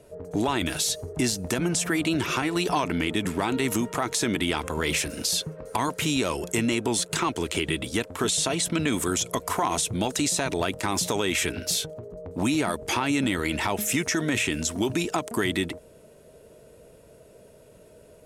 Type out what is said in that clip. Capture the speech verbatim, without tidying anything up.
Linus is demonstrating highly automated rendezvous proximity operations. R P O enables complicated yet precise maneuvers across multi-satellite constellations. We are pioneering how future missions will be upgraded